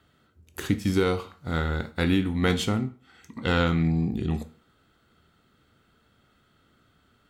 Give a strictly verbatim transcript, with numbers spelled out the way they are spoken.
kritiseur euh, à Lille ou Mention. Euh, et donc,